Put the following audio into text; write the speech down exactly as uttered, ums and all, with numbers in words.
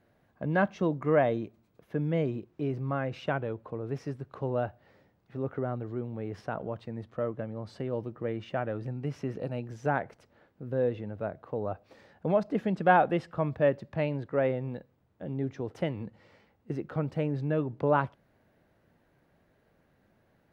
A natural grey, for me, is my shadow colour. This is the colour, if you look around the room where you sat watching this programme, you'll see all the grey shadows, and this is an exact version of that colour. And what's different about this compared to Payne's Grey and, and neutral tint is it contains no black.